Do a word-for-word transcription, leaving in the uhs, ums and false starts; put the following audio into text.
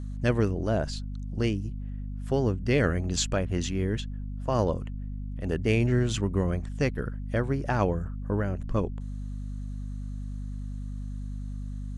Nevertheless, Lee, full of daring despite his years, followed, and the dangers were growing thicker every hour around Pope.